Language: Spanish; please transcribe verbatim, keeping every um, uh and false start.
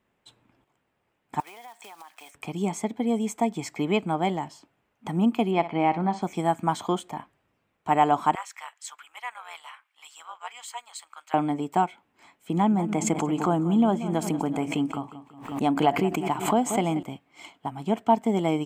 Gabriel García Márquez quería ser periodista y escribir novelas. También quería crear una sociedad más justa. Para La hojarasca, su primera novela, le llevó varios años encontrar un editor. Finalmente se publicó en mil novecientos cincuenta y cinco, y aunque la crítica fue excelente, la mayor parte de la edición